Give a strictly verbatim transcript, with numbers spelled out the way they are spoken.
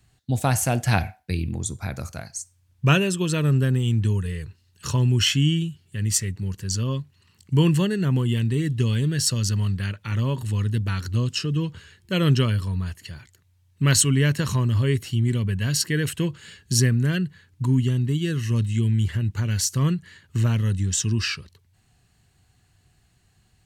مفصل‌تر به این موضوع پرداخته است. بعد از گذراندن این دوره، خاموشی یعنی سید مرتضی به عنوان نماینده دائم سازمان در عراق وارد بغداد شد و در آنجا اقامت کرد. مسئولیت خانه‌های تیمی را به دست گرفت و ضمناً گوینده رادیو میهن پرستان و رادیو سروش شد.